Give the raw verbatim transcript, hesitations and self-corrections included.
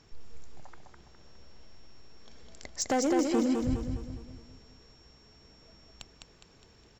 Старинный фильм.